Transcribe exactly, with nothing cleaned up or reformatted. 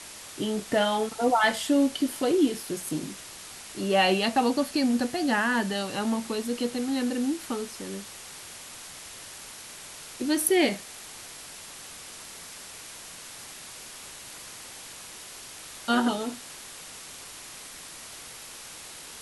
Então, eu acho que foi isso, assim. E aí acabou que eu fiquei muito apegada. É uma coisa que até me lembra a minha infância, né? E você? Aham.